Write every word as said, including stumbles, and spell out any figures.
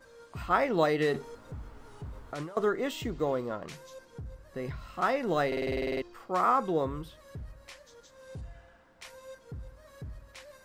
highlighted another issue going on. They highlighted problems